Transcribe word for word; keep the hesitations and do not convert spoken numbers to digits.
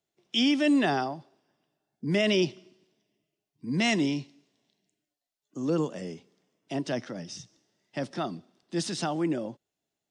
even now, many, many, little a, antichrists have come. This is how we know